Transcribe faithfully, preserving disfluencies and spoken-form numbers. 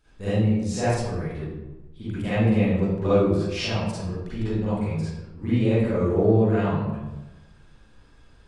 Then, exasperated, he began again with blows, shouts, and repeated knockings re-echoed all around.